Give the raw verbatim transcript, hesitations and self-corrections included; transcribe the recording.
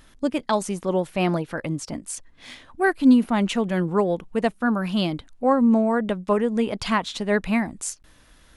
Look at Elsie's little family, for instance. Where can you find children ruled with a firmer hand or more devotedly attached to their parents?